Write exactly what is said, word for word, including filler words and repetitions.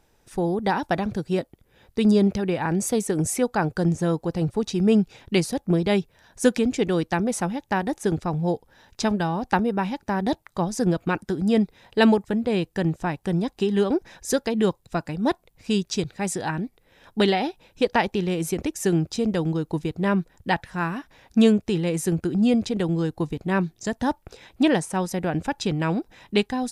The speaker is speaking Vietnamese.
phố đã và đang thực hiện. Tuy nhiên, theo đề án xây dựng siêu cảng Cần Giờ của Thành phố Hồ Chí Minh đề xuất mới đây, dự kiến chuyển đổi tám mươi sáu héc ta đất rừng phòng hộ, trong đó tám mươi ba héc ta đất có rừng ngập mặn tự nhiên là một vấn đề cần phải cân nhắc kỹ lưỡng giữa cái được và cái mất khi triển khai dự án. Bởi lẽ, hiện tại tỷ lệ diện tích rừng trên đầu người của Việt Nam đạt khá, nhưng tỷ lệ rừng tự nhiên trên đầu người của Việt Nam rất thấp, nhất là sau giai đoạn phát triển nóng, đề cao